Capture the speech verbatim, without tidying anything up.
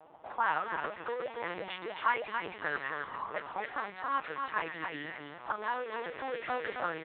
cloud of fully imaged Tidy server that sits on top of Tidy allows you to fully focus on